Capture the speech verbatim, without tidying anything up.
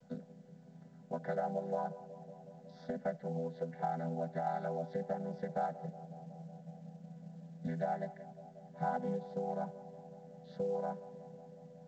وكلام الله صفته سبحانه وتعالى وصفة من صفاته. لذلك هذه السورة سورة